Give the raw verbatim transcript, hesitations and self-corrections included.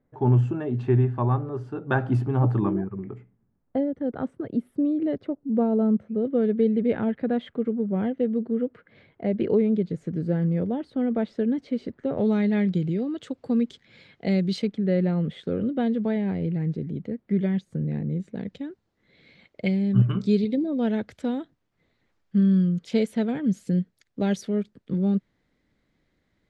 Konusu ne, içeriği falan nasıl? Belki ismini Aslında hatırlamıyorumdur. evet evet aslında ismiyle çok bağlantılı böyle belli bir arkadaş grubu var ve bu grup e, bir oyun gecesi düzenliyorlar. Sonra başlarına çeşitli olaylar geliyor ama çok komik e, bir şekilde ele almışlar onu. Bence bayağı eğlenceliydi. Gülersin yani izlerken. E, Hı hı. Gerilim olarak da hmm, şey sever misin? Lars von